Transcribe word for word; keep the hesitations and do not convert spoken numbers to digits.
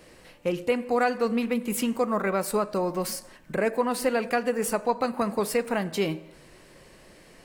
El temporal dos mil veinticinco nos rebasó a todos, reconoce el alcalde de Zapopan, Juan José Frangé.